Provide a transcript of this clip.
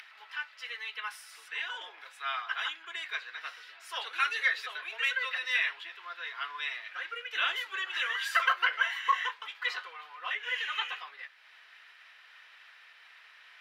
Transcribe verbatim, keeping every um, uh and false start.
もうタッチで抜いてます。レオンがさラインブレーカーじゃなかったじゃん。そう、勘違いしてさ、コメントでね教えてもらったけど、あのねライブレ見てるライブレ見てる動きするんだよびっくりしちゃった。俺もライブレってなかったかみたいな。